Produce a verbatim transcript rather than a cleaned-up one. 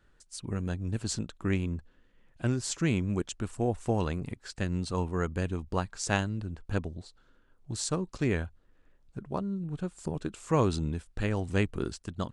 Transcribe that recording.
were a magnificent green, and the stream, which before falling extends over a bed of black sand and pebbles, was so clear that one would have thought it frozen if pale vapours did not